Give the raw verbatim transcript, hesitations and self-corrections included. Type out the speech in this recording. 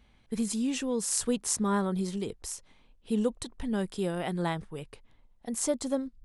With his usual sweet smile on his lips, he looked at Pinocchio and Lampwick, and said to them,